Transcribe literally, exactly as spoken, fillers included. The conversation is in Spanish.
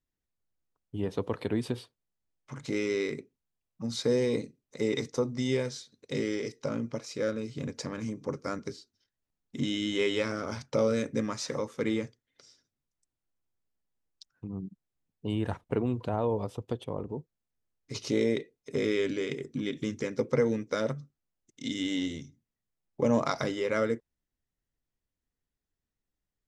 ¿Y eso por qué lo dices? porque, no sé, eh, estos días eh, he estado en parciales y en exámenes importantes y ella ha estado de- demasiado fría. Mm. ¿Y le has preguntado o has sospechado algo? Es que eh, le, le- le intento preguntar y, bueno, a- ayer hablé